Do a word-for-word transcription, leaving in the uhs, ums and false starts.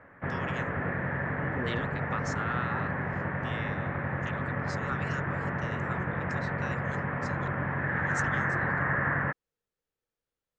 historia de lo que pasa, de, de lo que pasa en la vida, pues, y te deja, incluso te deja una, enseña- una enseñanza, disculpa.